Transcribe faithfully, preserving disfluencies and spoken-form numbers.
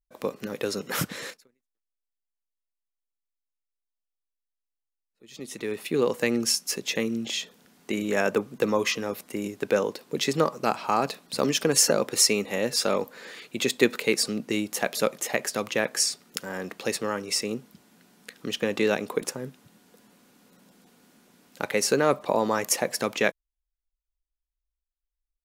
but no, it doesn't. So we just need to do a few little things to change the uh, the, the motion of the the build, which is not that hard. So I'm just going to set up a scene here. So you just duplicate some the text text objects and place them around your scene. I'm just going to do that in QuickTime. Okay, so now I've put all my text objects